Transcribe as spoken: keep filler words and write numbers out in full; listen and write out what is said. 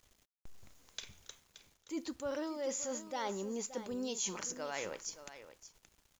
ты тупорылое создание, мне с тобой нечем разговаривать.